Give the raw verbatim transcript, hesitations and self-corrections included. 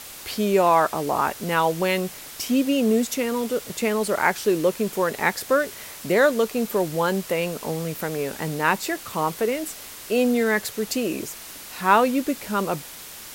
P R a lot. Now, when T V news channel, channels are actually looking for an expert, they're looking for one thing only from you, and that's your confidence in your expertise. How you become a